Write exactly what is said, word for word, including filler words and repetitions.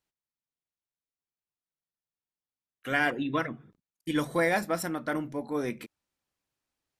Claro, y bueno, si lo juegas vas a notar un poco de que